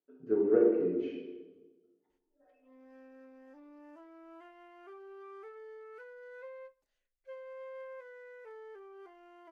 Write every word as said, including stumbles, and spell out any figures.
The wreckage.